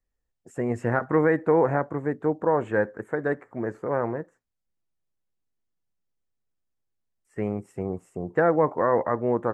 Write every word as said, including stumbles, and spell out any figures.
Sim, você reaproveitou, reaproveitou o projeto. E foi daí que começou realmente? Sim, sim, sim. Tem alguma, co- algum outro